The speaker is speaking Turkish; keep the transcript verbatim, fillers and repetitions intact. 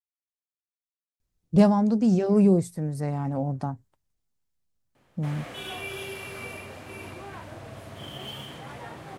Devamlı bir yağıyor üstümüze yani oradan. Yani